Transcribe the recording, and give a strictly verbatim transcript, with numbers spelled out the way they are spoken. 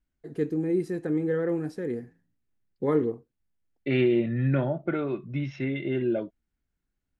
que tú me dices también grabaron una serie o algo. Eh, no, pero dice el autor